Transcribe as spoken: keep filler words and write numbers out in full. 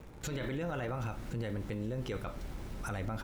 ส่วนใหญ่เป็นเรื่องอะไรบ้างครับส่วนใหญ่มันเป็นเรื่องเกี่ยวกับอะไรบ้าง